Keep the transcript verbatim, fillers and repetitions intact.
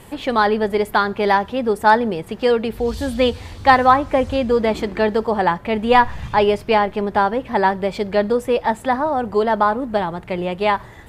शुमाली वजीरिस्तान के इलाके दो साल में सिक्योरिटी फोर्सेस ने कार्रवाई करके दो दहशतगर्दों को हलाक कर दिया। आई एस पी आर के मुताबिक हलाक दहशतगर्दों से असलहा और गोला बारूद बरामद कर लिया गया।